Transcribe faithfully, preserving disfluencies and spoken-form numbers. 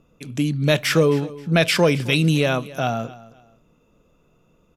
the Metro Metroidvania uh,